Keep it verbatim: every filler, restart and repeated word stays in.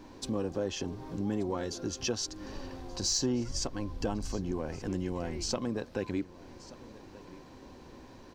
Its motivation in many ways is just to see something done for Niue and the Niueans, something that they can be